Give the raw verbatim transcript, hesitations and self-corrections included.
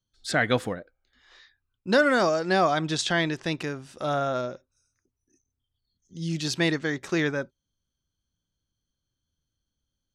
Sorry, go for it. No, no, no, no. I'm just trying to think of. Uh, you just made it very clear that